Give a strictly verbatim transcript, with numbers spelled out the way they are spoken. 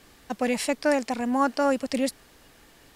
Por efecto del terremoto y posteriores